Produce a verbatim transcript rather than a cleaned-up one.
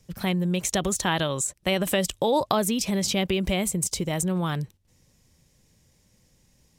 have claimed the mixed doubles titles. They are the first all-Aussie tennis champion pair since two thousand one.